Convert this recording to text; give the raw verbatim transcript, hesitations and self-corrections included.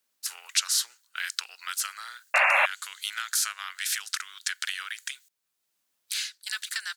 svojho času a je to obmedzené, nejako inak sa vám vyfiltrujú tie priority? Mne napríklad